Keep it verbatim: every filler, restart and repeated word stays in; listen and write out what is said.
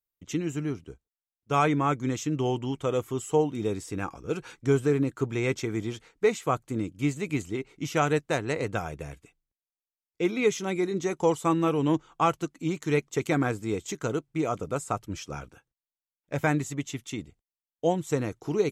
için üzülürdü. Daima güneşin doğduğu tarafı sol ilerisine alır, gözlerini kıbleye çevirir, beş vaktini gizli gizli işaretlerle eda ederdi. elli yaşına gelince korsanlar onu artık iyi kürek çekemez diye çıkarıp bir adada satmışlardı. Efendisi bir çiftçiydi. On sene kuru